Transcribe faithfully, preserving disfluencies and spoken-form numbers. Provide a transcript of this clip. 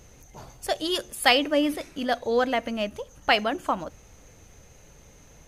So ఈ side wise ఇలా overlapping అయితే పై బాండ్ ఫామ్ అవుతుంది.